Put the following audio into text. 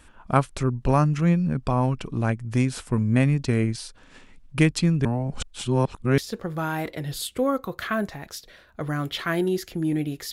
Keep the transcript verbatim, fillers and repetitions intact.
After blundering about like this for many days, getting the to provide an historical context around Chinese community experience.